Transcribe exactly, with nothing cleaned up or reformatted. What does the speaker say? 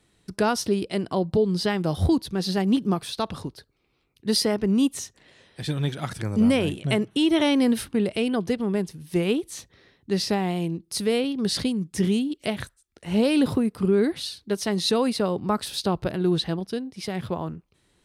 Gasly en Albon zijn wel goed, maar ze zijn niet Max Verstappen goed. Dus ze hebben niet... Er zit nog niks achter inderdaad. Nee, nee. En iedereen in de Formule één op dit moment weet... Er zijn twee, misschien drie echt hele goede coureurs. Dat zijn sowieso Max Verstappen en Lewis Hamilton. Die zijn gewoon